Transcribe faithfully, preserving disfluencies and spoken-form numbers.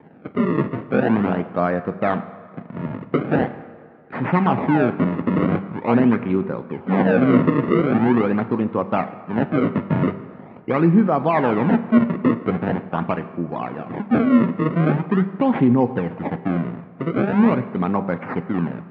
ennen aikaa. Ja tota, se, se sama syy on ennenkin juteltu. Mulla oli, mä tulin tuota, ja oli hyvä valo, ja mä tehdään pari kuvaa, ja tuli tosi nopeasti se tyyny. Nuorettoman nopeasti se tyyny.